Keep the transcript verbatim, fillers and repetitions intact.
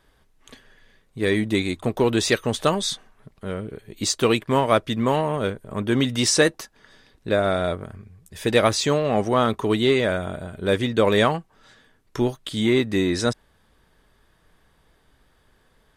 Il y a eu des concours de circonstances. Euh, historiquement, rapidement, euh, en deux mille dix-sept, la fédération envoie un courrier à la ville d'Orléans pour qu'il y ait des